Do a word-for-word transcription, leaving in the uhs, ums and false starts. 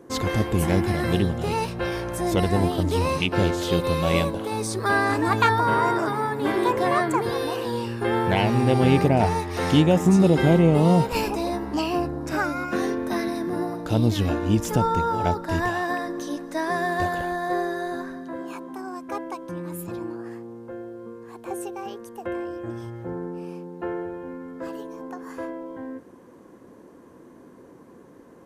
しか経っていないから無理もない。それでも彼女は理解しようと悩んだ。あなたと会うのに人間になっちゃったね。なんでもいいから気が済んだら帰れよ。彼女はいつだって笑っていた。だからやっと分かった気がするの。私が生きてた意味。ありがとう。